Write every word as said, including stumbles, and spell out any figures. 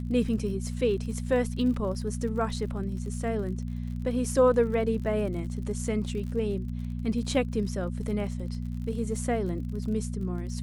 Leaping to his feet, his first impulse was to rush upon his assailant, but he saw the ready bayonet of the sentry gleam, and he checked himself with an effort, for his assailant was Mister Morris